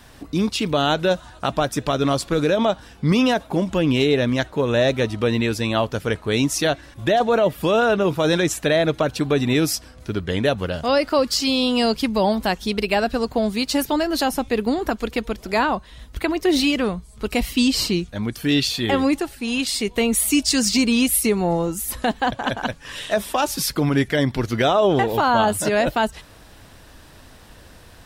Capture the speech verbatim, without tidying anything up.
intimada a participar do nosso programa, minha companheira, minha colega de Band News em alta frequência, Débora Alfano, fazendo a estreia no Partiu Band News. Tudo bem, Débora? Oi, Coutinho, que bom estar aqui, obrigada pelo convite. Respondendo já a sua pergunta, por que Portugal? Porque é muito giro, porque é fish. É muito fish. É muito fish, tem sítios giríssimos. É fácil se comunicar em Portugal? É fácil, é fácil.